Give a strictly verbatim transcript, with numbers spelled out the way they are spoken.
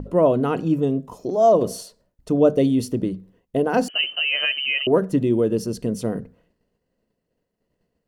bro, not even close to what they used to be. And I have work to do where this is concerned.